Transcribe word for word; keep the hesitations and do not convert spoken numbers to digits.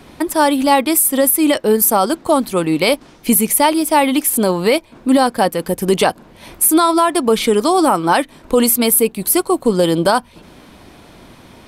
tarihlerde sırasıyla ön sağlık kontrolüyle fiziksel yeterlilik sınavı ve mülakata katılacak. Sınavlarda başarılı olanlar polis meslek yüksekokullarında